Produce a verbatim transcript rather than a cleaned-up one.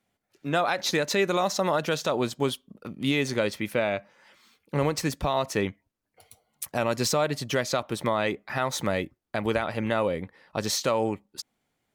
No, actually, I'll tell you, the last time I dressed up was was years ago, to be fair. And I went to this party and I decided to dress up as my housemate, and without him knowing, I just stole